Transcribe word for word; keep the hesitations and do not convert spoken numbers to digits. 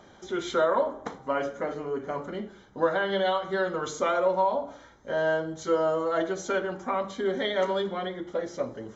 Mister Cheryl, Vice President of the company. And we're hanging out here in the recital hall, and uh, I just said impromptu, hey Emily, why don't you play something